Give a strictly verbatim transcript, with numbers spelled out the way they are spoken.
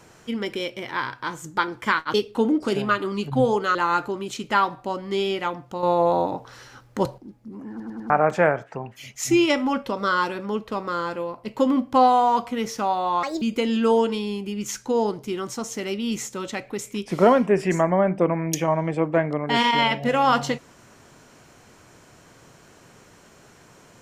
film che eh, ha, ha sbancato e comunque sì. rimane un'icona, la comicità un po' nera, un po'... po'... Amara, certo. Sì, è molto amaro, è molto amaro. È come un po', che ne so, i vitelloni di Visconti, non so se l'hai visto, cioè questi... Sicuramente sì, ma al momento non, diciamo, non mi sovvengono le Eh, scene. Però c'è